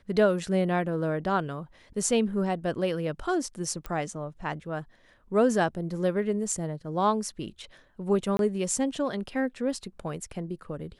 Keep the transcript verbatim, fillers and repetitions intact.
The Doge Leonardo Loredano, the same who had but lately opposed the surprisal of Padua, rose up and delivered in the Senate a long speech, of which only the essential and characteristic points can be quoted